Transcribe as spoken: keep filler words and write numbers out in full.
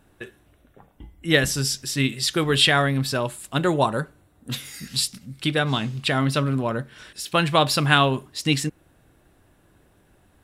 yeah, so see Squidward's showering himself underwater. Just keep that in mind. Showering himself under the water. SpongeBob somehow sneaks in.